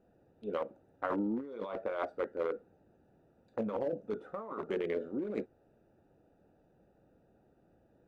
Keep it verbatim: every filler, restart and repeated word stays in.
you know, I really like that aspect of it. And the whole, the turnover bidding is really